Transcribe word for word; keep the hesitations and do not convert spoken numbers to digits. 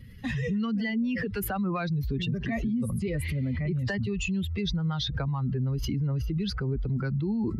Но для них это самый важный сочинский сезон. Естественно, конечно. И, кстати, очень успешно наши команды из Новосибирска в этом году